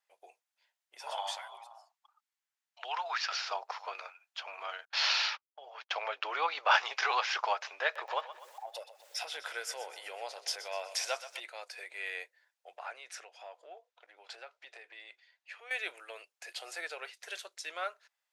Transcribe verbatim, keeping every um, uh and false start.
이 사실 혹시 아, 알고 있었어? 모르고 있었어. 그거는 정말 어, 정말 노력이 많이 들어갔을 것 같은데 그건? 맞아. 사실 그래서 이 영화 자체가 제작비가 되게 어, 많이 들어가고 그리고 제작비 대비 효율이 물론 대- 전 세계적으로 히트를 쳤지만